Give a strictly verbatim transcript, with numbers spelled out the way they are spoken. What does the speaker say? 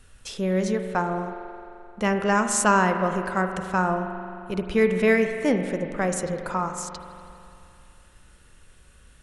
Here is your fowl." Danglars sighed while he carved the fowl. It appeared very thin for the price it had cost.